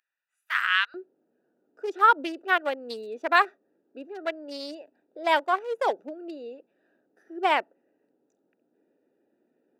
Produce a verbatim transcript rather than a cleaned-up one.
สาม คือชอบบรีฟงานวันนี้ ใช่เปล่า บรีฟงานวันนี้ แล้วก็ให้ส่งพรุ่งนี้ คือแบบ